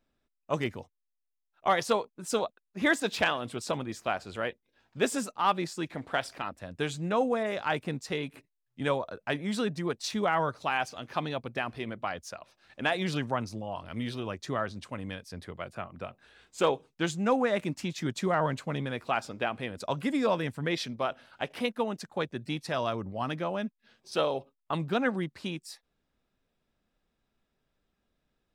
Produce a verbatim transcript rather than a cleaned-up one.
Okay, cool. All right, so so here's the challenge with some of these classes, right? This is obviously compressed content. There's no way I can take, you know, I usually do a two-hour class on coming up with down payment by itself. And that usually runs long. I'm usually like two hours and twenty minutes into it by the time I'm done. So there's no way I can teach you a two-hour and twenty-minute class on down payments. I'll give you all the information, but I can't go into quite the detail I would want to go in. So I'm going to repeat